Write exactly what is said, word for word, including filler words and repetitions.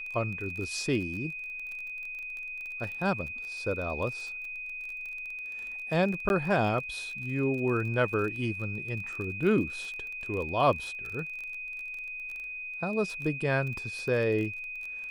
under the sea?" "I haven't," said Alice. "And perhaps you were never even introduced to a lobster?" Alice began to say,